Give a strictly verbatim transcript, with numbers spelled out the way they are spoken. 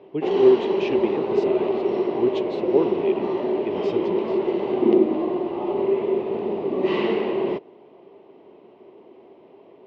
Which words should be emphasized, which subordinated in a sentence?